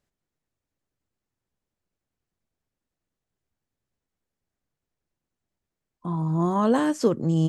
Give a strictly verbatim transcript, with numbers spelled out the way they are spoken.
อ๋อล่าสุดนี้